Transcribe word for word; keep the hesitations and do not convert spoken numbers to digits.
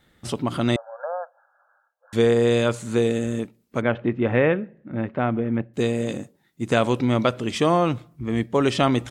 לעשות מחנה אימונים, ואז פגשתי את יהל, הייתה באמת התאהבות ממבט ראשון, ומפה לשם התחילה.